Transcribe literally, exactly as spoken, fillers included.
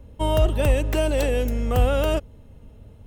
مرغ دل من